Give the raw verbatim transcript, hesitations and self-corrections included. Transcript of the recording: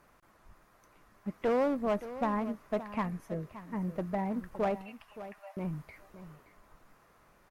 A tour was planned but cancelled, and the band quietly came to an end.